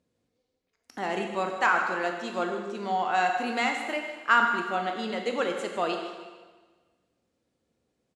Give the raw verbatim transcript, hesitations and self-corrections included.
eh, riportato relativo all'ultimo eh, trimestre, Amplifon in debolezza e poi